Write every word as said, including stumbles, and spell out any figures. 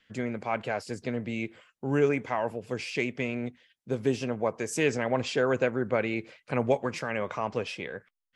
doing the podcast is going to be really powerful for shaping the vision of what this is. And I want to share with everybody kind of what we're trying to accomplish here.